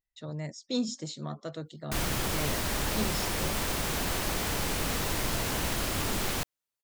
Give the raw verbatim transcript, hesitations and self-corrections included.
しょうね、スピンしてしまった時があって、スピンして